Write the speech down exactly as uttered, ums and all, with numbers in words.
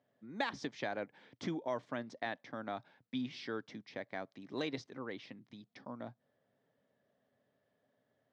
massive shout out to our friends at Tourna. Be sure to check out the latest iteration, the Tourna